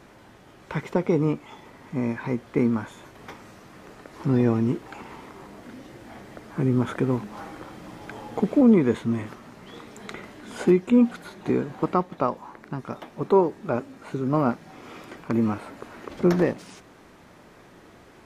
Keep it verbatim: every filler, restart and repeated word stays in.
滝竹に、えー、入っています。このようにありますけど、ここにですね、水金窟っていうポタポタなんか音がするのがあります。それで